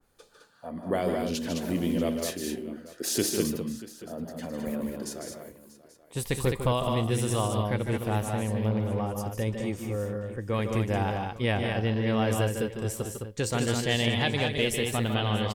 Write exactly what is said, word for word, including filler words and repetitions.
um, rather than just kind of leaving it up to the system um, to kind of randomly decide. Just a quick follow. I mean, this is all incredibly fascinating. We're learning a lot, so thank you for, for going through that. Yeah, I didn't realize that this is just understanding, having a basic fundamental understanding